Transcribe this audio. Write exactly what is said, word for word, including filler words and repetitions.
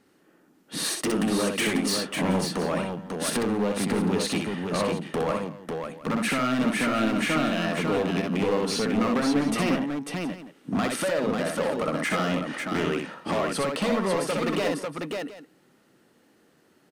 Still do like treats. Oh boy. Still do like a good whiskey. Oh boy. But I'm trying, I'm trying, I'm trying. I have a goal to get below a certain number and maintain it. Might fail with that goal, but I'm trying really hard. So I came across stuff it again.